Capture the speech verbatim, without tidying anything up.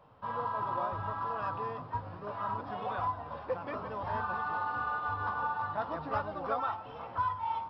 Kakak curang itu sama.